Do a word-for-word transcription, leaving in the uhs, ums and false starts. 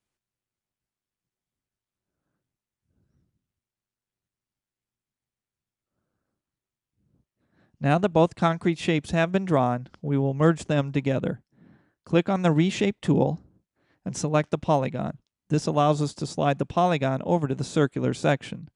Now that both concrete shapes have been drawn, we will merge them together. Click on the Reshape tool and select the polygon. This allows us to slide the polygon over to the circular section.